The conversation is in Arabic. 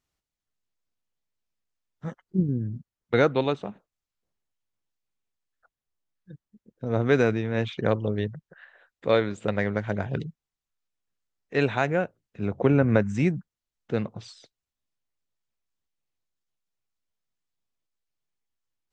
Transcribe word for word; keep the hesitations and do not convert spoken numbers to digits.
بجد والله صح. مهبدة دي، ماشي يلا بينا. طيب استنى اجيب لك حاجة حلوة. ايه الحاجة اللي كل ما تزيد تنقص؟